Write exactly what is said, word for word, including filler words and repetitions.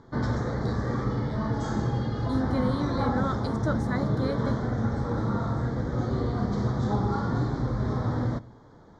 Increíble, ¿no? Esto, ¿sabes qué? Te...